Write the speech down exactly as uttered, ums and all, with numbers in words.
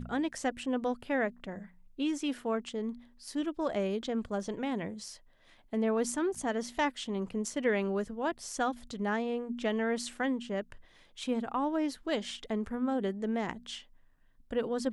unexceptionable character, easy fortune, suitable age, and pleasant manners, and there was some satisfaction in considering with what self-denying, generous friendship she had always wished and promoted the match. But it was a